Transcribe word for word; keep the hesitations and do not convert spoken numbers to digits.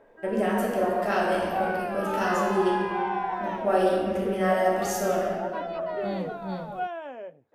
Gravidanza però accade, anche in quel caso lì non puoi incriminare la persona. Mm, mm.